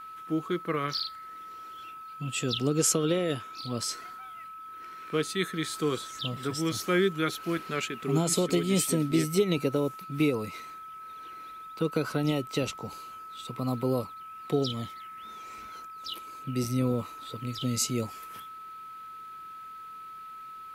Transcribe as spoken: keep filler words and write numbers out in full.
пух и прах. Ну что, благословляю вас. Спаси Христос. Слава да Христу. Благословит Господь наши труды. У нас вот единственный бездельник, это вот белый. Только охраняет тяжку, чтобы она была полная. Без него, чтобы никто не съел.